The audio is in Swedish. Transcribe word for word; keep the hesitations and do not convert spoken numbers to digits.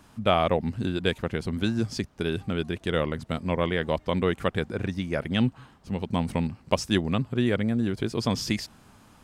därom i det kvarter som vi sitter i när vi dricker öl längs med Norra Legatan. Då är kvarteret Regeringen som har fått namn från Bastionen, Regeringen givetvis. Och sen sist